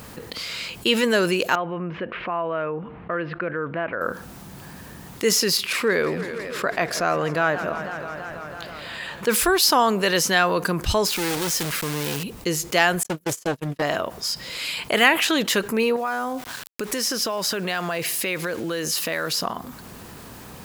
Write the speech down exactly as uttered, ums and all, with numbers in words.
even though the albums that follow are as good or better. This is true for Exile in Guyville. The first song that is now a compulsory listen for me is Dance of the Seven Veils. It actually took me a while, but this is also now my favorite Liz Phair song.